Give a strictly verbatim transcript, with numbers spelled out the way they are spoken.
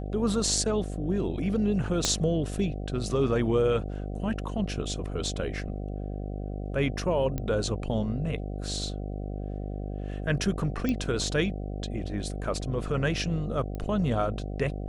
There was a self-will even in her small feet, as though they were quite conscious of her station. They trod as upon necks. And to complete her state, it is the custom of her nation, a poignard decked